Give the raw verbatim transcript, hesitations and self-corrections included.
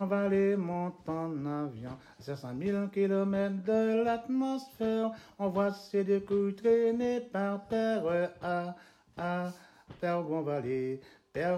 Vallée monte en avion, à cinq cent mille kilomètres de l'atmosphère. On voit ces deux couilles traîner par terre, à, à, Père Bon Vallée, Père